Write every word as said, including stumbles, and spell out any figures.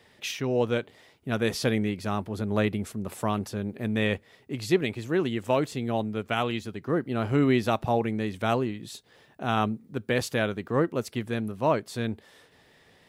sure that, you know, they're setting the examples and leading from the front, and, and they're exhibiting, because really you're voting on the values of the group. You know, who is upholding these values, um, the best out of the group, let's give them the votes. And